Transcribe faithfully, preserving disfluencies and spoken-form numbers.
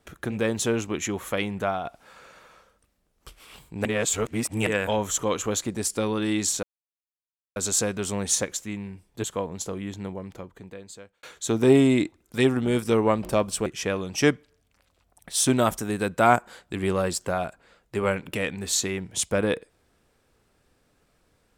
condensers, which you'll find at yeah. of Scotch whisky distilleries. As I said, there's only sixteen in Scotland still using the worm tub condenser. So they they removed their worm tubs with shell and tube. Soon after they did that, they realised that they weren't getting the same spirit